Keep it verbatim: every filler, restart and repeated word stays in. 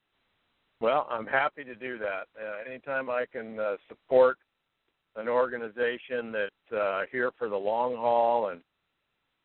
Well, I'm happy to do that. Uh, anytime I can uh, support an organization that's uh, here for the long haul and